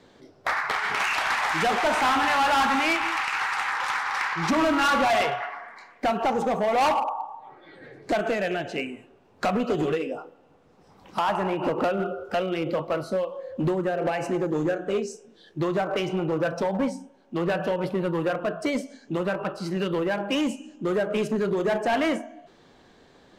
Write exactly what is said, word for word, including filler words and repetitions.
जब तक सामने वाला आदमी जुड़ ना जाए तब तक उसको फॉलो करते रहना चाहिए, कभी तो जुड़ेगा। आज नहीं तो कल, कल नहीं तो परसों, दो हज़ार बाईस नहीं तो दो हज़ार तेईस, दो हज़ार तेईस में दो हज़ार चौबीस, दो हज़ार चौबीस नहीं तो दो हज़ार पच्चीस, दो हज़ार पच्चीस नहीं तो दो हज़ार तीस, दो हज़ार तीस नहीं तो दो हज़ार चालीस।